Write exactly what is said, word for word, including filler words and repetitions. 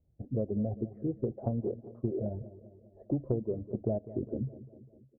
that the Massachusetts Congress created a school program for black children.